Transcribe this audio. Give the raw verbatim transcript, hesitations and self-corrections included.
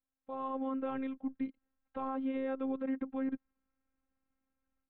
பாவம் அந்த அணில் குட்டி, தாயே அதை உதறிட்டு போயிரு.